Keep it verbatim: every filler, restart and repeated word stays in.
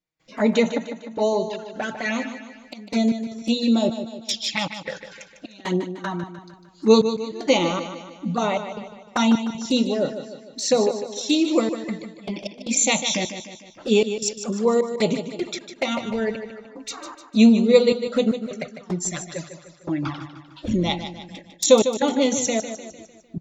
are difficult. We'll talk about that. And then the theme of each chapter. And um, we'll do that by finding keywords. So keyword in any section is a word that if you took that word out, you really couldn't get the concept of what's going on in that chapter. So it's not necessarily